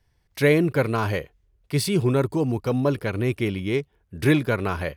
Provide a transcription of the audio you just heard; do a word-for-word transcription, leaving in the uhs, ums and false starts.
Train کرنا ہے، کسی ہنر کو مکمل کرنے کے لیے ڈرل کرنا ہے۔